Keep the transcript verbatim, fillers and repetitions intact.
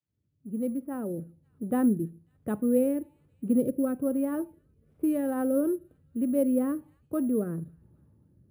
Guinée-Bissau, Gambie, Cap-Vert, Guinée équatoriale, Sierra Leone, Libéria, Côte d'Ivoire.